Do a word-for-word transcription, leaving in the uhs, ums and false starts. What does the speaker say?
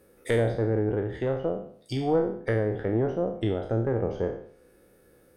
Era severo y religioso, Ewell era ingenioso y bastante grosero.